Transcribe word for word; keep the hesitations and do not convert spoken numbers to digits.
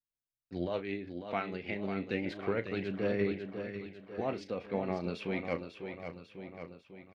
Lovey, finally handling things correctly today. A lot of stuff going on this week. On this week. On this week. On this week.